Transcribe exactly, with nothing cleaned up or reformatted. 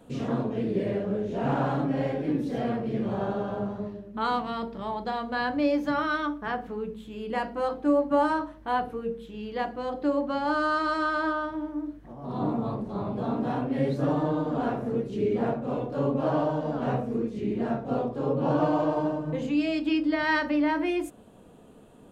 J'en jamais tu me serviras. En rentrant dans ma maison, a foutu la porte au bas, a foutu la porte au bas. En rentrant dans ma maison, a foutu la porte au bas, a foutu la porte au bas. Je lui ai dit de laver la vaisselle.